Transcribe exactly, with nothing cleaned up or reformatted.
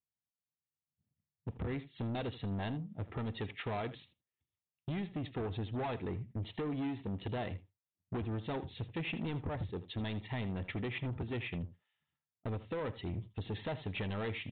The priests and medicine men of primitive tribes used these forces widely and still use them today, with results sufficiently impressive to maintain their traditional position of authority for successive generations.